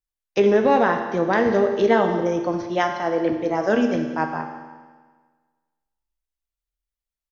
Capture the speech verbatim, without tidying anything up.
El nuevo abad Teobaldo era hombre de confianza del emperador y del papa.